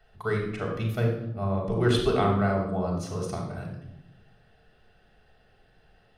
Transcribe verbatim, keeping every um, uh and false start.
great trophy fight. Uh, but we're split on round one, so let's talk about it.